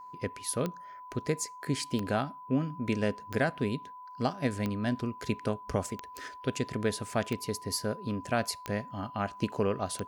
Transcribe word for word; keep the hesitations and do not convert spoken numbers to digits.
episod, puteți câștiga un bilet gratuit la evenimentul Crypto Profit. Tot ce trebuie să faceți este să intrați pe articolul asociat